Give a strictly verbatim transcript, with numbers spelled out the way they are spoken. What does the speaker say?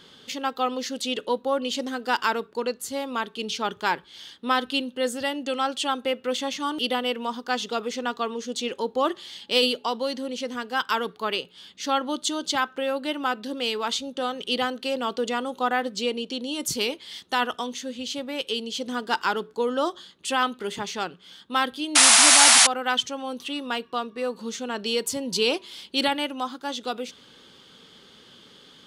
গবেষণা কর্মসূচির ওপর নিষেধাজ্ঞা আরোপ করেছে মার্কিন সরকার। মার্কিন প্রেসিডেন্ট ডোনাল্ড ট্রাম্পের প্রশাসন ইরানের মহাকাশ গবেষণা কর্মসূচির ওপর এই অবৈধ নিষেধাজ্ঞা আরোপ করে। সর্বোচ্চ চাপ প্রয়োগের মাধ্যমে ওয়াশিংটন ইরানকে নতজানু করার যে নীতি নিয়েছে তার অংশ হিসেবে এই নিষেধাজ্ঞা আরোপ করল ট্রাম্প প্রশাসন। মার্কিন যুদ্ধবাজ পররাষ্ট্রমন্ত্রী মাইক পম্পেও ঘোষণা দিয়েছেন যে ইরানের মহাকাশ গবেষণা